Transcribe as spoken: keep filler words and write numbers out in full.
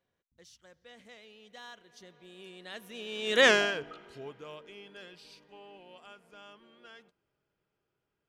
عشق به حیدر چه بی نظیره، خدا این عشق و ازم نگیره.